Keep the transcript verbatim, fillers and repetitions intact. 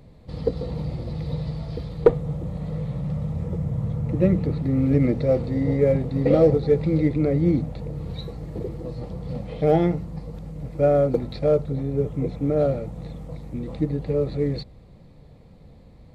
Denk toch die limit uit die, uh, die Maurus heeft ingegeven naar Jid. Ja? Vaar, die Zeit, die sich mismaat. Und die Kinder, die